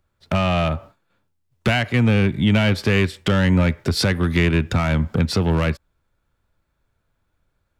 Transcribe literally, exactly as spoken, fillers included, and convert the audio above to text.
uh, back in the United States during like the segregated time and civil rights.